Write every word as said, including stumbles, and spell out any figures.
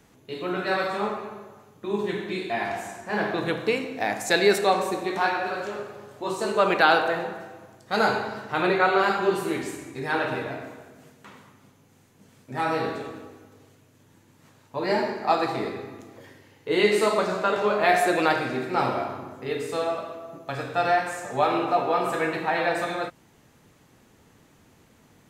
Equal to क्या बच्चों to fifty x, है ना, टू फिफ्टी एक्स। चलिए इसको हम सिंप्लीफाई करते हैं बच्चों, क्वेश्चन को मिटा देते हैं, है ना। हमें निकालना है कुल स्पीड्स, ध्यान रखिएगा, ध्यान दें बच्चों। हो गया। अब देखिए एक सौ पचहत्तर को x से गुना कीजिए, कितना होगा एक सौ पचहत्तर एक्स, वन मतलब वन सेवेंटी फाइव एक्स हो गया